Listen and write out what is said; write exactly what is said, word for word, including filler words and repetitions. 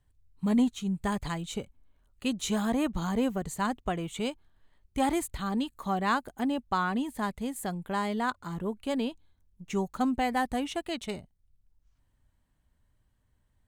મને ચિંતા થાય છે કે જ્યારે ભારે વરસાદ પડે છે ત્યારે સ્થાનિક ખોરાક અને પાણી સાથે સંકળાયેલા આરોગ્યને જોખમ પેદા થઈ શકે છે.